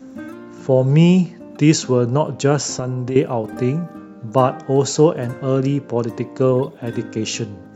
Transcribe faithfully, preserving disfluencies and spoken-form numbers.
For me, these were not just Sunday outing, but also an early political education.